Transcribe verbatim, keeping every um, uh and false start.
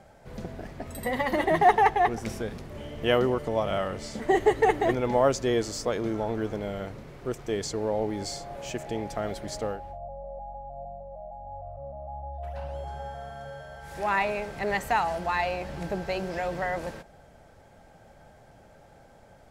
What does this say? Yeah, we work a lot of hours. And then a Mars day is slightly longer than a Earth day, so we're always shifting times we start. Why M S L? Why the big rover with